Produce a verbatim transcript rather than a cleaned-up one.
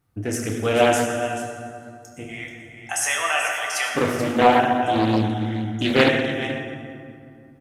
Antes que puedas eh, hacer una reflexión profunda y, y ver